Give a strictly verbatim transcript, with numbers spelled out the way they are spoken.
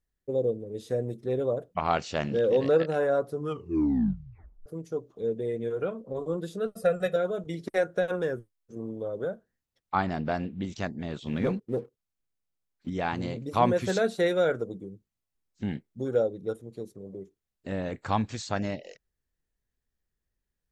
var onların, şenlikleri var. Bahar Ve şenlikleri. onların hayatını çok e, beğeniyorum. Onun dışında sen de galiba Bilkent'ten mezunsun abi. Aynen, ben Bilkent mezunuyum. Ne- ne- Yani Bizim kampüs mesela şey vardı bugün. hı, Buyur abi, lafını kesme, buyur. e, kampüs hani